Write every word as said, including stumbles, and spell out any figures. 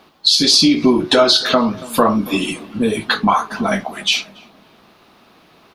Sisebo does come from the Mi'kmaq language.